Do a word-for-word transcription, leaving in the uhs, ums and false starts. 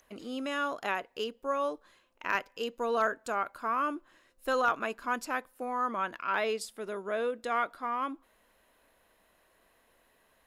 an email at april at april art dot com. Fill out my contact form on eyes for the road dot com.